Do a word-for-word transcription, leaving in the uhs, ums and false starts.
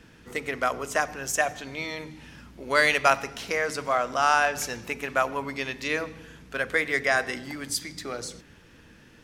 Thinking about what's happening this afternoon, worrying about the cares of our lives and thinking about what we're going to do. But I pray, dear God, that you would speak to us.